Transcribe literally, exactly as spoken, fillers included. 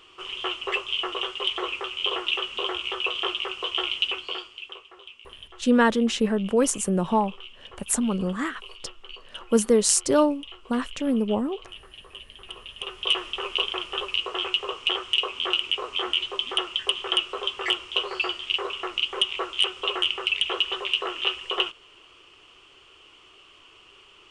She imagined she heard voices in the hall, that someone laughed. Was there still laughter in the world?